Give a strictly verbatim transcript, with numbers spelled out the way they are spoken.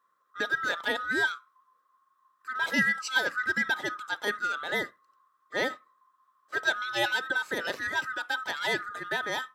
แล้วก็เปลี่ยนคนเนี่ยคือไม่ใช่ที่เชื่อคือจะไม่บางคนจะเป็นอื่นนะเลยเอ๊ะถ้าเกิดมีเวลาตัวเสร็จแล้วคือว่าจะตั้งแต่ไอ้ถึงได้ไหม